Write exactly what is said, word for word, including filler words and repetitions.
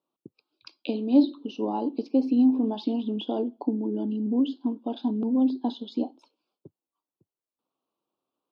El més usual és que siguin formacions d'un sol cumulonimbus amb força núvols associats.